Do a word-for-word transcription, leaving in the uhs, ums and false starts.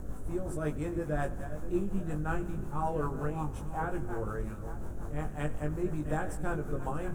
feels like into that eighty to ninety dollar range category, and, and, and maybe that's kind of the mind